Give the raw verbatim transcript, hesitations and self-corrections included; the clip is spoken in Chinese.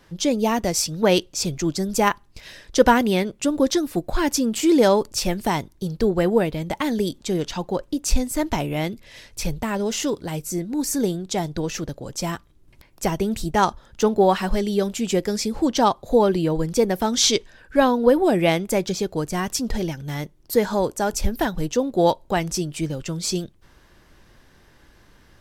镇压的行为显著增加。这八年，中国政府跨境拘留、遣返、引渡维吾尔人的案例就有超过一千三百人，且大多数来自穆斯林占多数的国家。贾丁提到，中国还会利用拒绝更新护照或旅游文件的方式，让维吾尔人在这些国家进退两难，最后遭遣返回中国，关进拘留中心。